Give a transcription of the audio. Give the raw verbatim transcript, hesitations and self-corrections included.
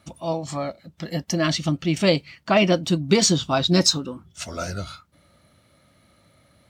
over ten aanzien van privé, kan je dat natuurlijk business-wise net zo doen. Volledig.